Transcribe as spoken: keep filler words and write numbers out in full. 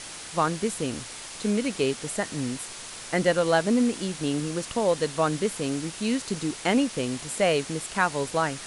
von Bissing to mitigate the sentence, and at eleven in the evening he was told that von Bissing refused to do anything to save Miss Cavell's life.